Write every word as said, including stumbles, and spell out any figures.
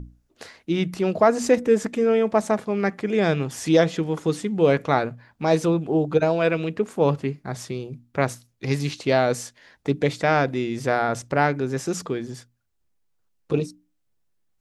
E tinham quase certeza que não iam passar fome naquele ano, se a chuva fosse boa, é claro. Mas o, o grão era muito forte, assim, para resistir às tempestades, às pragas, essas coisas. Por isso.